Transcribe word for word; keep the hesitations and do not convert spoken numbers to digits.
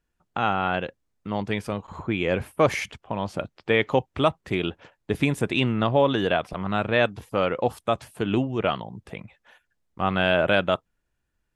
är någonting som sker först på något sätt. Det är kopplat till, det finns ett innehåll i rädslan. Man är rädd för ofta att förlora någonting. Man är rädd att